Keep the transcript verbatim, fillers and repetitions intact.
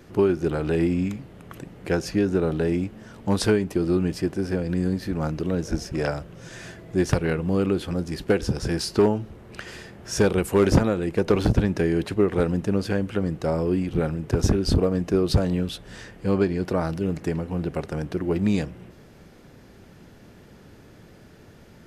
Pues de la ley, casi desde la ley once veintidós de dos mil siete se ha venido insinuando la necesidad de desarrollar un modelo de zonas dispersas. Esto se refuerza en la ley catorce treinta y ocho, pero realmente no se ha implementado, y realmente hace solamente dos años hemos venido trabajando en el tema con el departamento del Guainía.